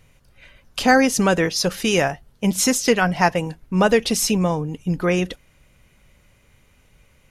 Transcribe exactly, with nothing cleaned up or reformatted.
Carrie's mother, Sophia, insisted on having "Mother to Simone" engraved